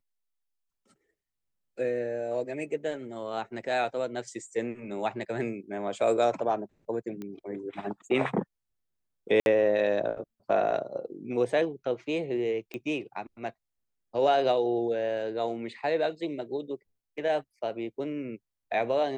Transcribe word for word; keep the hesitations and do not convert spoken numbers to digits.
آه، هو جميل جدا. هو احنا كده يعتبر نفس السن، واحنا كمان ما شاء الله طبعا نقابة المهندسين. آه، فوسائل الترفيه كتير عامة. هو لو لو مش حابب أبذل مجهود وكده، فبيكون عبارة عن